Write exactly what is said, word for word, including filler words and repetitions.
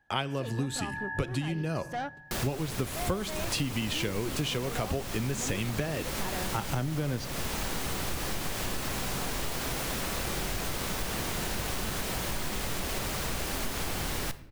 I Love Lucy, but do you know what was the first T V show to show a couple in the same bed? I, I'm gonna...